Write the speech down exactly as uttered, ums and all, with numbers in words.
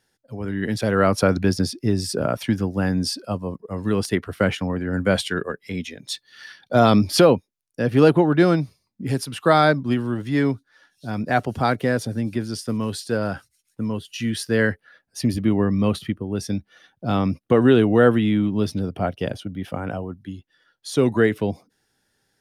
whether you're inside or outside the business, is uh, through the lens of a, a real estate professional, whether you're an investor or agent. Um, so if you like what we're doing, you hit subscribe, leave a review. Um, Apple Podcasts, I think, gives us the most uh, the most juice there. It seems to be where most people listen. Um, but really, wherever you listen to the podcast would be fine. I would be so grateful.